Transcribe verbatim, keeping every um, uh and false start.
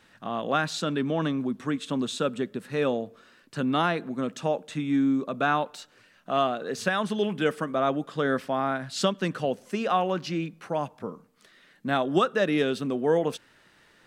Uh, last Sunday morning, we preached on the subject of hell. Tonight, we're going to talk to you about, uh, it sounds a little different, but I will clarify, something called theology proper. Now, what that is in the world of